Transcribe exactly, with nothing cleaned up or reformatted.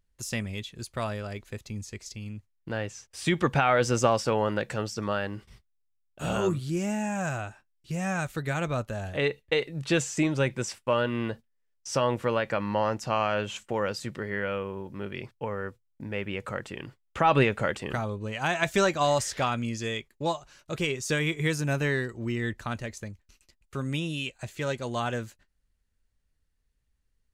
the same age. It was probably like fifteen, sixteen. Nice. Superpowers is also one that comes to mind. Oh, um, yeah. Yeah, I forgot about that. It it just seems like this fun song for like a montage for a superhero movie or maybe a cartoon. Probably a cartoon. Probably. I, I feel like all ska music. Well, okay, so here's another weird context thing. For me, I feel like a lot of